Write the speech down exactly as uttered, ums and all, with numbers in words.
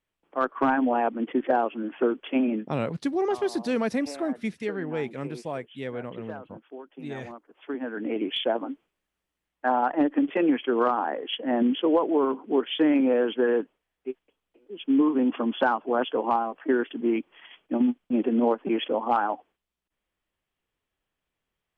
our crime lab in two thousand thirteen. I don't know. Dude, what am I supposed to do? My team's scoring fifty every week, and I'm just like, yeah, we're not going to win. twenty fourteen, yeah. I went up to three hundred eighty-seven, uh, and it continues to rise. And so what we're we're seeing is that it is moving from Southwest Ohio, appears to be, you know, moving into Northeast Ohio.